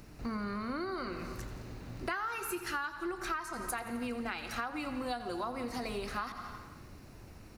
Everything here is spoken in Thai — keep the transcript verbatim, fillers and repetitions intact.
อืมได้สิคะคุณลูกค้าสนใจเป็นวิวไหนคะวิวเมืองหรือว่าวิวทะเลคะ